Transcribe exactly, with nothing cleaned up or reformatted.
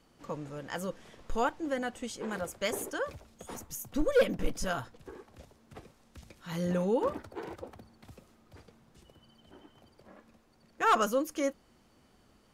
kommen würden. Also, porten wäre natürlich immer das Beste. Was bist du denn bitte? Hallo? Ja, aber sonst geht